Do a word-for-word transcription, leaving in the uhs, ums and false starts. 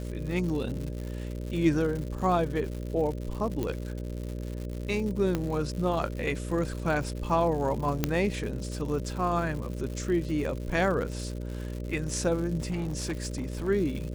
in England, either in private or public. England was not a first-class power among nations till the time of the Treaty of Paris in seventeen sixty-three,